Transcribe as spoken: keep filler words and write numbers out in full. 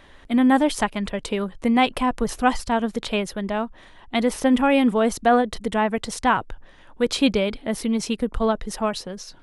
In another second or two, the nightcap was thrust out of the chaise window, and a stentorian voice bellowed to the driver to stop, which he did as soon as he could pull up his horses.